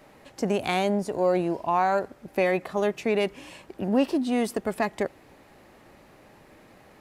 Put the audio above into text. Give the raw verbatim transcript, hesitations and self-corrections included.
to the ends or you are very color treated, we could use the Perfector